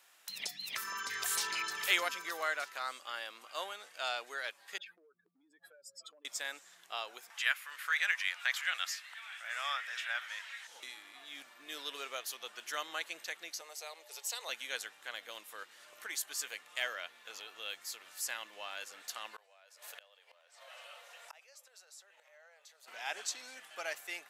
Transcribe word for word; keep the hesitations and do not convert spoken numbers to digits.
Hey, you're watching Gear Wire dot com. I am Owen. Uh, we're at Pitchfork Music Fest twenty ten uh, with Jeff from Free Energy, and thanks for joining us. Right on. Thanks for having me. You, you knew a little bit about sort of the, the drum miking techniques on this album, because it sounded like you guys are kind of going for a pretty specific era, as a, like sort of sound-wise and timbre-wise and fidelity-wise. I guess there's a certain era in terms of attitude, but I think